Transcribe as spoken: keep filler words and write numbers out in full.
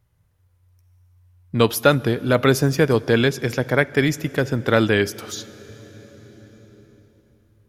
No obstante, la presencia de hoteles es la característica central de estos.